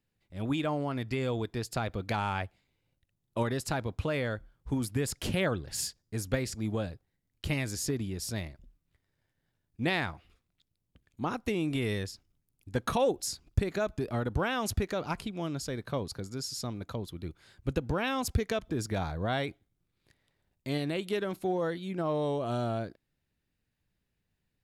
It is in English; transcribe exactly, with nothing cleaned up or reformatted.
And we don't want to deal with this type of guy or this type of player who's this careless, is basically what Kansas City is saying. Now, my thing is the Colts pick up the, or the Browns pick up. I keep wanting to say the Colts because this is something the Colts would do. But the Browns pick up this guy, right? And they get him for, you know, uh,